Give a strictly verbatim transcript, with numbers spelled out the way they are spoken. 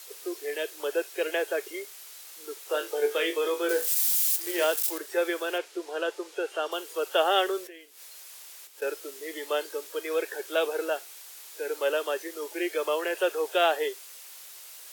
तो घेण्यात मदत करण्यासाठी नुकसान भरपाई बरोबरच मी आज पुढच्या विमानात तुम्हाला तुमचं सामान स्वतः आणून देईन. जर तुम्ही विमान कंपनीवर खटला भरला तर मला माझी नोकरी गमावण्याचा धोका आहे.